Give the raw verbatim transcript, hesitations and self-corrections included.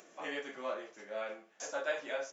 then we have to go out with the gun and sometimes he ask